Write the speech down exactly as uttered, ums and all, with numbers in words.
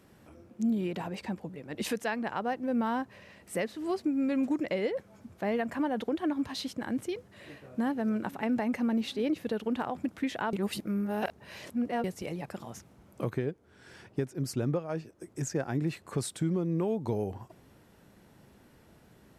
Nee, da habe ich kein Problem mit. Ich würde sagen, da arbeiten wir mal selbstbewusst mit, mit einem guten L, weil dann kann man da drunter noch ein paar Schichten anziehen. Na, wenn man auf einem Bein kann man nicht stehen. Ich würde da drunter auch mit Plüsch arbeiten. Jetzt die L-Jacke raus. Okay. Jetzt im Slam-Bereich ist ja eigentlich Kostüme No-Go.